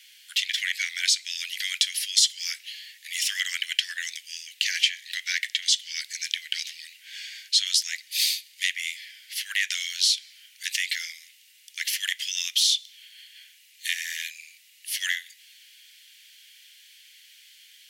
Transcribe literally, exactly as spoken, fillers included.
fourteen to twenty pound medicine ball, and you go into a full squat, and you throw it onto a target on the wall, catch it, and go back into a squat, and then do another one. So it's like maybe forty of those, I think um, like forty pull-ups, and forty...